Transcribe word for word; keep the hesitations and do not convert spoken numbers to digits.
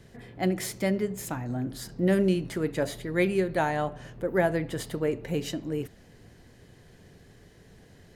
An extended silence, no need to adjust your radio dial, but rather just to wait patiently.